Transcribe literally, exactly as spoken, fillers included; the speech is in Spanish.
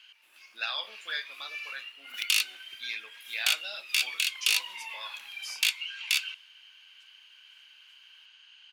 La obra fue aclamada por el público y elogiada por Jonas Bothans.